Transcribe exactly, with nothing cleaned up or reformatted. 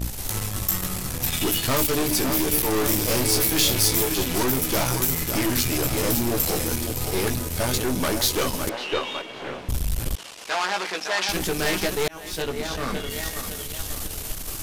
With confidence in the authority and sufficiency of the Word of God, here's the Emmanuel Pulpit and Pastor Mike Stone. Now I have a confession to make at the outset of the sermon.